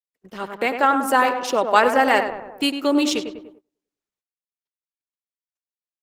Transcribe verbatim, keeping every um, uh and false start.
धाकटें काम जाय शॉपार जाल्यार ती कमी शिक